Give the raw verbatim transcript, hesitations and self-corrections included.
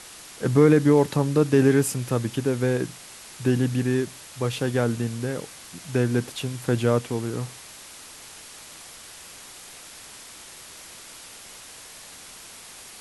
E, böyle bir ortamda delirirsin tabii ki de ve deli biri başa geldiğinde devlet için fecaat oluyor.